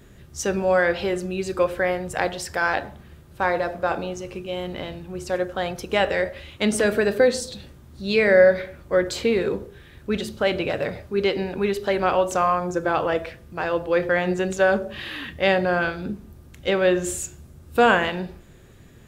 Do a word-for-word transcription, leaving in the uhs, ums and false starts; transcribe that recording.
some more of his musical friends, I just got fired up about music again, and we started playing together. And so for the first year or two, we just played together. We didn't, we just played my old songs about like my old boyfriends and stuff. And um, it was fun.